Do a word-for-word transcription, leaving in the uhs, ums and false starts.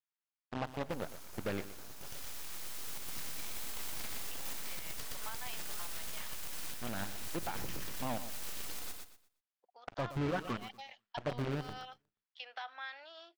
Lemaknya tuh nggak dibalik. Kemana itu namanya? Mana? Kita mau? Kuta, atau beli lagi? Atau beli lagi? Kintamani?